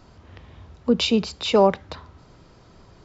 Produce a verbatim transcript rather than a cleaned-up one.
учить черт